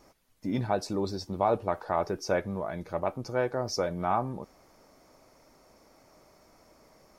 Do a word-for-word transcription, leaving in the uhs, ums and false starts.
Die inhaltslosesten Wahlplakate zeigen nur einen Krawattenträger, seinen Namen und